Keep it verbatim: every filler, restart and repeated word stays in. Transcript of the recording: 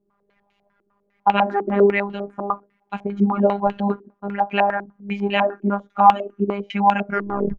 Abans de treure-ho del foc, afegiu-ho l'ou batut amb la clara, vigilant que no es coli i deixeu-ho reposar.